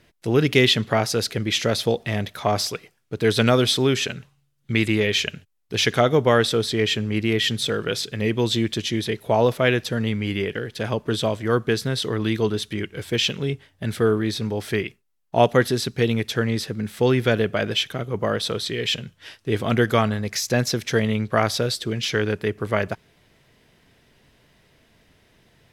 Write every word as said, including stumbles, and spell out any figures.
The litigation process can be stressful and costly, but there's another solution: mediation. The Chicago Bar Association Mediation Service enables you to choose a qualified attorney mediator to help resolve your business or legal dispute efficiently and for a reasonable fee. All participating attorneys have been fully vetted by the Chicago Bar Association. They have undergone an extensive training process to ensure that they provide the